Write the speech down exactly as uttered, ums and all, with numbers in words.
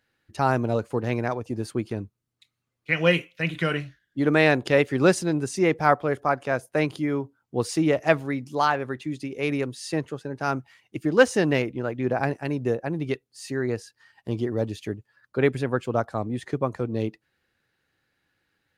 time, and I look forward to hanging out with you this weekend. Can't wait. Thank you, Cody. You the man, Kay. If you're listening to the C A Power Players podcast, thank you. We'll see you every live every Tuesday, eight a.m. Central Standard Time. If you're listening, Nate, you're like, dude, I, I need to I need to get serious and get registered. Go to eight percent virtual dot com. Use coupon code Nate.